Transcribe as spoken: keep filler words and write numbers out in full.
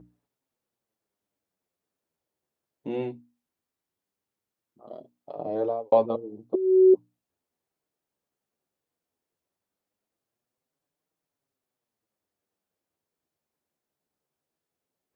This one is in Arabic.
إمم. هيلعب آه دوري الأبطال.